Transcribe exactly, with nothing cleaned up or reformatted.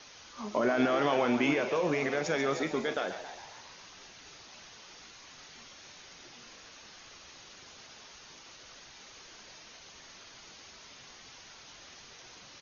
Hola Norma, buen día, todo bien, gracias a Dios. ¿Y tú qué tal?